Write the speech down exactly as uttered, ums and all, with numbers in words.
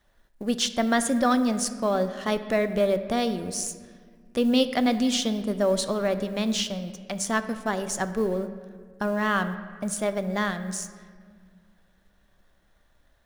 which the Macedonians call Hyperbereteus. They make an addition to those already mentioned and sacrifice a bull, a ram, and seven lambs.